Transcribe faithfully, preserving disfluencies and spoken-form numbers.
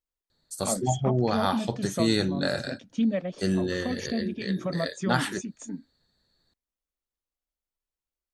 استصلاحه وهحط فيه ال ال ال النحل